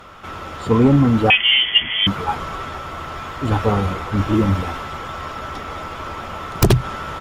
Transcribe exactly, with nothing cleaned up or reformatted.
Solien menjar en blanc, ja que complien l'hora.